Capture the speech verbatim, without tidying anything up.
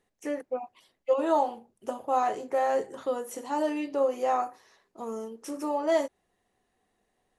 这个游泳的话，应该和其他的运动一样，嗯，注重练。